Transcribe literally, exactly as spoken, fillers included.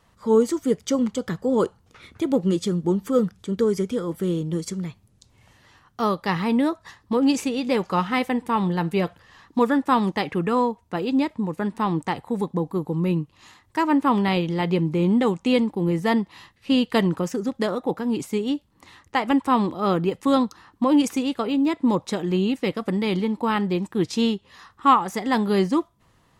khối giúp việc chung cho cả Quốc hội. Tiếp mục nghị trường bốn phương, chúng tôi giới thiệu về nội dung này. Ở cả hai nước, mỗi nghị sĩ đều có hai văn phòng làm việc, một văn phòng tại thủ đô và ít nhất một văn phòng tại khu vực bầu cử của mình. Các văn phòng này là điểm đến đầu tiên của người dân khi cần có sự giúp đỡ của các nghị sĩ. Tại văn phòng ở địa phương, mỗi nghị sĩ có ít nhất một trợ lý về các vấn đề liên quan đến cử tri. Họ sẽ là người giúp